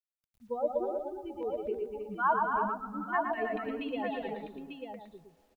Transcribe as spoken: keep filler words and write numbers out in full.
গর্জন করতে করতে বাঘ গুহার বাইরে বেরিয়ে আসে।